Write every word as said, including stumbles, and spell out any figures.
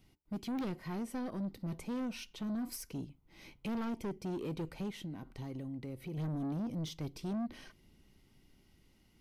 mit Julia Kaiser und Mateusz Czarnowski. Er leitet die Education-Abteilung der Philharmonie in Stettin